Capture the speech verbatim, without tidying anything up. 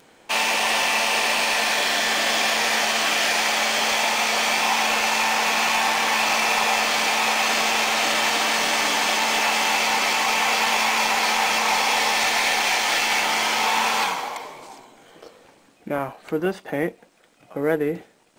Now for this paint, already